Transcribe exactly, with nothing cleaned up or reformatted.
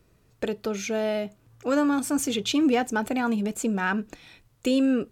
pretože uvedomila som si, že čím viac materiálnych vecí mám, tým